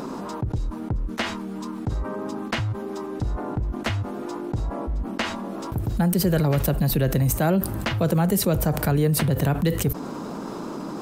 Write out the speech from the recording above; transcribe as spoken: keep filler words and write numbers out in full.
Nanti setelah WhatsApp-nya sudah terinstall, otomatis WhatsApp kalian sudah terupdate.